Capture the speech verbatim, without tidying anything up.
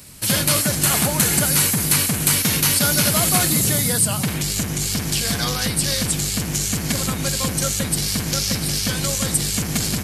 Generated, coming on minimal to beat, the beat is generated.